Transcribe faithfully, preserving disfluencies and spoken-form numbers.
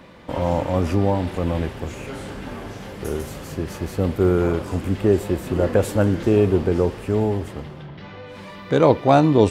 En, en jouant, en prenant les poches. Euh, c'est un peu compliqué, c'est la personnalité de Bellocchio. Però quando